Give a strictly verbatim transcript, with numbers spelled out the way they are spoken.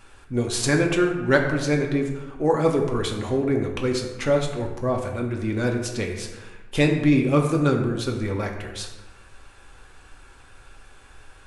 No senator, representative, or other person holding a place of trust or profit under the United States can be of the numbers of the electors.